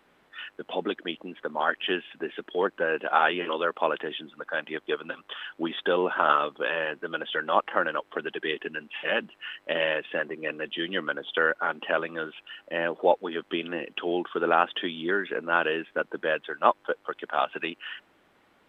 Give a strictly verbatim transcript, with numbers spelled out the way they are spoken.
the public meetings, the marches, the support that I and other politicians in the county have given them. We still have uh, the minister not turning up for the debate and instead uh, sending in a junior minister and telling us uh, what we have been told for the last two years, and that is that the beds are not fit for capacity.